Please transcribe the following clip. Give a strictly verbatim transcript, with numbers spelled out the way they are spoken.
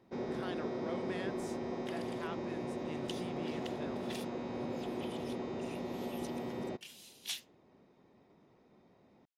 kind of romance that happens in T V and film.